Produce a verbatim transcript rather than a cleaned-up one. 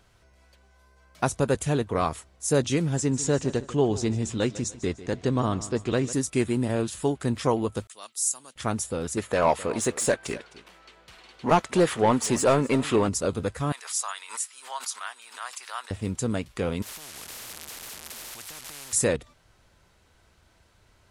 As per the Telegraph, Sir Jim has inserted a clause in his latest bid that demands the Glazers give Ineos full control of the club's summer transfers if their offer is accepted. Ratcliffe wants his own influence over the kind of signings he wants Man United under him to make going forward. With that being said,